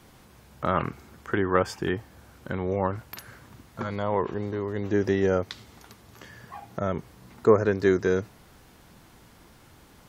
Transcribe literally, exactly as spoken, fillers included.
um, pretty rusty and worn. Uh, now what we're going to do, we're going to do the, uh, um, go ahead and do the